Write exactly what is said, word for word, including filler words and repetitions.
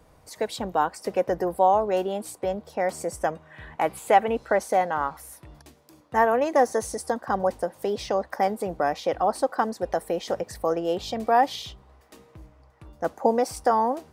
description box to get the Duval Radiant Spin Care System at seventy percent off. Not only does the system come with the facial cleansing brush, it also comes with the facial exfoliation brush, the pumice stone,